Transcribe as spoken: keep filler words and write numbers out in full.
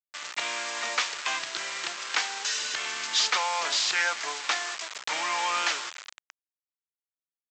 Står og ser på